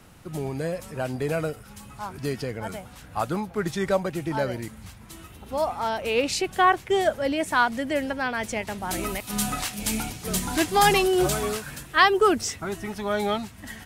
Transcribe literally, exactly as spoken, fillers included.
മൂന്ന് രണ്ടിനാണ് ജയിച്ചേക്കണത്. അതും പിടിച്ചിരിക്കാൻ പറ്റിയിട്ടില്ല അവര്. അപ്പോ ഏഷ്യക്കാർക്ക് വലിയ സാധ്യത ഉണ്ടെന്നാണ് ആ ചേട്ടൻ പറയുന്നത്. Good morning. I am good. How are things going on?